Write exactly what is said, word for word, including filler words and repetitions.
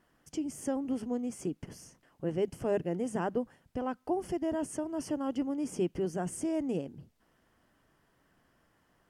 Extinção dos municípios. O evento foi organizado pela Confederação Nacional de Municípios, a C N M.